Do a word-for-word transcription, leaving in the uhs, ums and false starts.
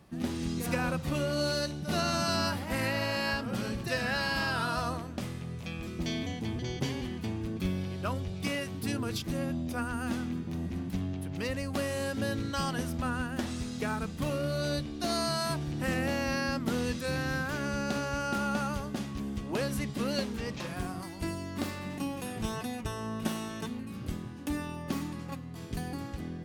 He's gotta put the hammer down. You don't get too much dead time. Too many women on his mind. Gotta put the hammer down. Where's he putting it down?